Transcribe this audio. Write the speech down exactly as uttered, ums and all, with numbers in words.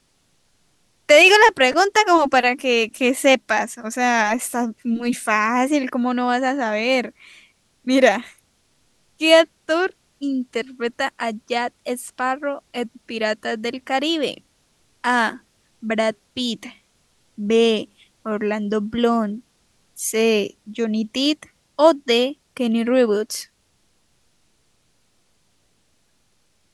Te digo la pregunta como para que, que sepas. O sea, está muy fácil, ¿cómo no vas a saber? Mira, ¿qué actor interpreta a Jack Sparrow en Piratas del Caribe? A. Brad Pitt. B. Orlando Bloom. C. Johnny Depp. O D. Kenny Reeves.